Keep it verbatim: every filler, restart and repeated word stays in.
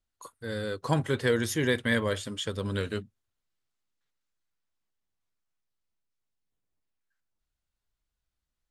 e, komplo teorisi üretmeye başlamış adamın ölü.